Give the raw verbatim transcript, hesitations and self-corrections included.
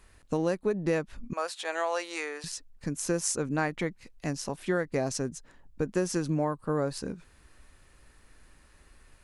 The liquid dip most generally used consists of nitric and sulfuric acids, but this is more corrosive.